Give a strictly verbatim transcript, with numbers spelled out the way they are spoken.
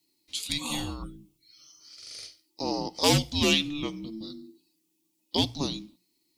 figure. Uh, outline lang naman. Outline.